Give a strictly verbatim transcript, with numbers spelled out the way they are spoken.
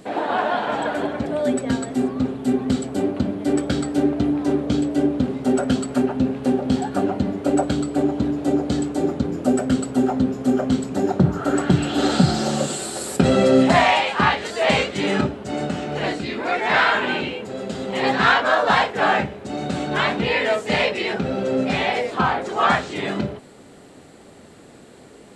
Totally jealous.